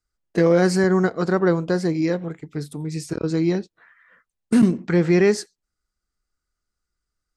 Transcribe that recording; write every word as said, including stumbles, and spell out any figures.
Te voy a hacer una otra pregunta seguida porque pues tú me hiciste dos seguidas. ¿Prefieres